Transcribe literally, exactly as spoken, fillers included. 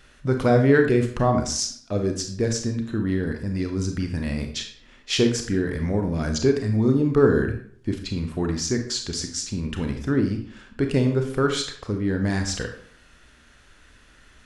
The Clavier gave promise of its destined career in the Elizabethan age. Shakespeare immortalized it, and William Byrd, fifteen forty-six to sixteen twenty-three, became the first clavier master.